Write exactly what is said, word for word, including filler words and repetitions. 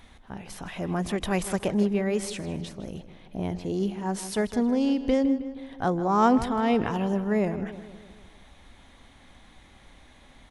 I saw him once or twice look at me very strangely, and he has certainly been a long time out of the room.